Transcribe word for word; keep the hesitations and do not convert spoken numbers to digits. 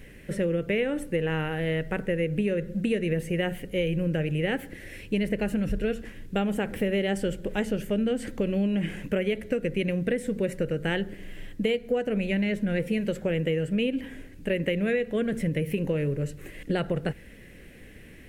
europeos de la eh, parte de bio, biodiversidad e inundabilidad, y en este caso nosotros vamos a acceder a esos, a esos fondos con un proyecto que tiene un presupuesto total de cuatro millones novecientos cuarenta y dos mil treinta y nueve coma ochenta y cinco euros. La aportación